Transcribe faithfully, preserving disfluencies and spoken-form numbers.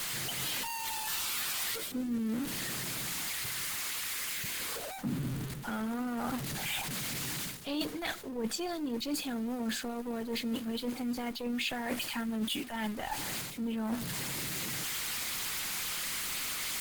嗯。哦。哎，那我记得你之前有跟我说过，就是你会去参加 Gymshark 他们举办的就那种